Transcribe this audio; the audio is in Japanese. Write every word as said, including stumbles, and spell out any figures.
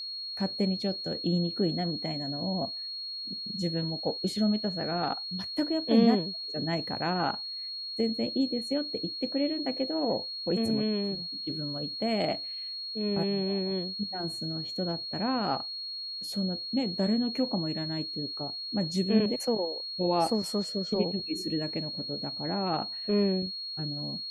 勝手にちょっと言いにくいなみたいなのを自分もこう後ろめたさが全くやっぱりないわけじゃないから、うん、全然いいですよって言ってくれるんだけどこういつも自分もいて、うん、あのフリーランスの人だったらその、ね、誰の許可もいらないというか、まあ、自分でここはエネルギーするだけのことだから、うん、あの